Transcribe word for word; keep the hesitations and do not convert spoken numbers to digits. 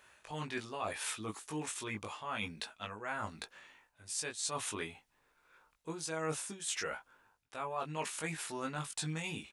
pondered life, looked thoughtfully behind and around, and said softly, "O Zarathustra, thou art not faithful enough to me.